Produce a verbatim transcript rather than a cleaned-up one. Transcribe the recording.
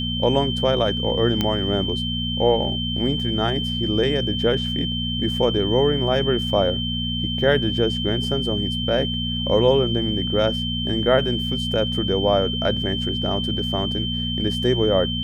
or long twilight or early morning rambles, or wintry nights he lay at the judge's feet before the roaring library fire. He carried the judge's grandsons on his back, or lulled them in the grass, and guarded footsteps through the wild adventures down to the fountain in the stable yard,